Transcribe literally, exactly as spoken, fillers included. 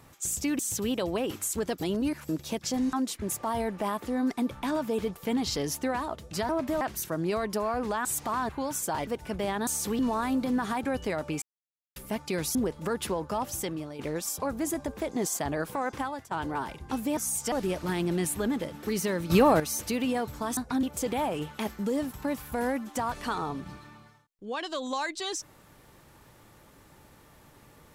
Studio Suite awaits with a premier kitchen, lounge-inspired bathroom, and elevated finishes throughout. Just steps from your door, last spa, poolside at Cabana, sweet wine in the hydrotherapy. Perfect your with virtual golf simulators or visit the fitness center for a Peloton ride. Availability at Langham is limited. Reserve your Studio Plus on today at live preferred dot com. One of the largest